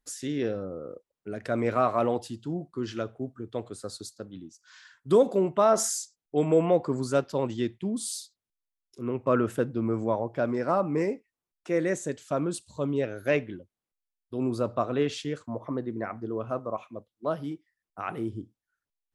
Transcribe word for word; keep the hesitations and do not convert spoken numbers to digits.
si euh, la caméra ralentit tout, que je la coupe le temps que ça se stabilise. Donc, on passe au moment que vous attendiez tous, non pas le fait de me voir en caméra, mais quelle est cette fameuse première règle dont nous a parlé Cheikh Mohammed ibn Abdel Wahhab rahmatullahi alayhi.